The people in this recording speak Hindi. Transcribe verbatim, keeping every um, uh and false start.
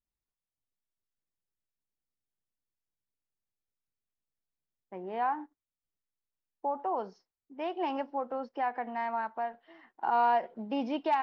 सही है यार। फोटोज देख लेंगे, फोटोज क्या करना है वहां पर। डीजी